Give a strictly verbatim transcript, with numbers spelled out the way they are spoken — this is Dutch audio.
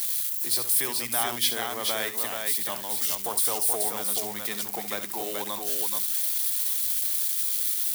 is dat veel dynamischer, dynamischer waarbij ik, ja, ik zie dan ook een sportveld voor me en dan zoom ik in en dan kom ik bij de goal en dan,